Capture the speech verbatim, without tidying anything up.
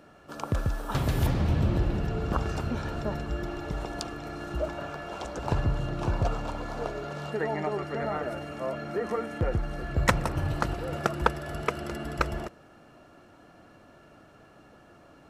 Svängen som följer med. Ja, det skjuter.